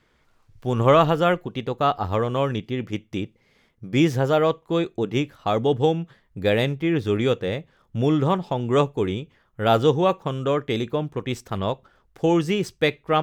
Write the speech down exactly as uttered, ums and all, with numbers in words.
পোন্ধৰ হাজাৰ কোটি টকা আহৰণৰ নীতিৰ ভিত্তিত বিশ হাজাৰতকৈ অধিক সাৰ্বভৌম গ্যাৰাণ্টিৰ জৰিয়তে মূলধন সংগ্ৰহ কৰি ৰাজহুৱা খণ্ডৰ টেলিকম প্ৰতিষ্ঠানক ফ'ৰ জি স্পেকট্ৰাম